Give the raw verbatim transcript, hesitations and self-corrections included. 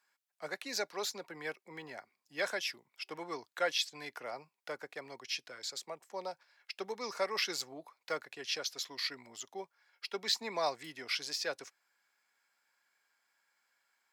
А какие запросы, например, у меня? Я хочу, чтобы был качественный экран, так как я много читаю со смартфона, чтобы был хороший звук, так как я часто слушаю музыку, чтобы снимал видео шестьдесят эф пи эс.